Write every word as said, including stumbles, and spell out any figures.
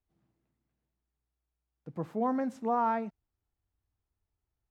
The performance lie